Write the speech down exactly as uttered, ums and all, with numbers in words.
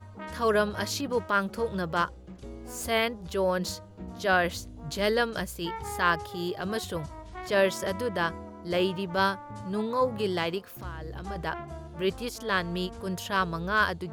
ꯊꯧꯔꯝ ꯑꯁꯤꯕꯨ ꯄꯥꯡꯊꯣꯛꯅꯕ ꯁꯦꯟꯠ ꯖꯣꯟꯁ ꯆꯔꯆ ꯓꯦꯂꯝ ꯑꯁꯤ ꯁꯥꯈꯤ ꯑꯃꯁꯨꯡ ꯆꯔꯆ ꯑꯗꯨꯗ ꯂꯩꯔꯤꯕ ꯅꯨꯡꯉꯧꯒꯤ ꯂꯥꯏꯔꯤꯛꯐꯥꯜ ꯑꯃꯗ ꯕ꯭ꯔꯤꯇꯤꯁ ꯂꯥꯟꯃꯤ ꯀꯨꯟꯊ꯭ꯔꯥ ꯃꯉꯥ ꯑꯗꯨꯒꯤ